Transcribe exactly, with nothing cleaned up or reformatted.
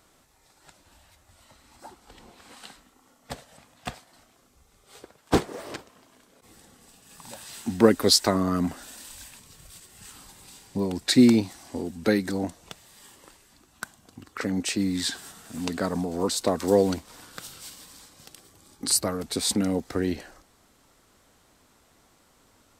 Breakfast time. A little tea, a little bagel, with cream cheese, and we got them over. Start rolling. It started to snow pretty